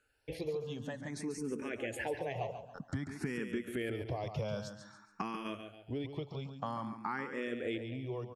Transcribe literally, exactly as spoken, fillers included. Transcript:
Thanks for the review. Thanks for listening to the podcast. How can I help? Big fan, big fan of the podcast. Uh, really quickly, um, I am a New York